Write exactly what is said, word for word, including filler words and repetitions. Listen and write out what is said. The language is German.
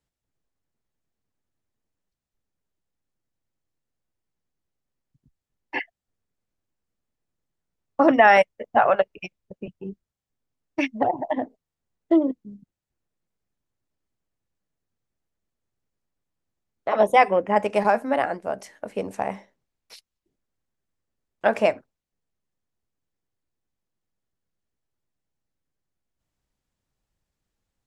Oh nein, das ist ja unangenehm für Pipi. Aber sehr gut, hat dir geholfen bei der Antwort, auf jeden Fall. Okay.